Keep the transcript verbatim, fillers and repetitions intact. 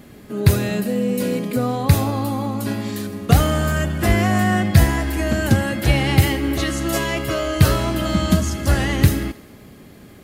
Where they'd gone, but they're back again, just like a long lost friend.